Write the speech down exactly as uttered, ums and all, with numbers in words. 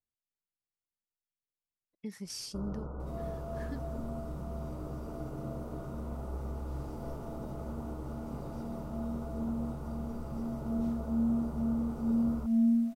しんど。